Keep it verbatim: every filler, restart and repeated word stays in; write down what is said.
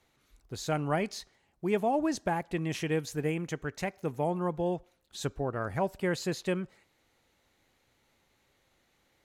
The Sun writes, "We have always backed initiatives that aim to protect the vulnerable, support our healthcare system,